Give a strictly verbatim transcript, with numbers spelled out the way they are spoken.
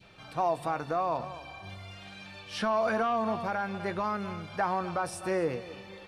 تا فردا. شاعران و پرندگان دهان بسته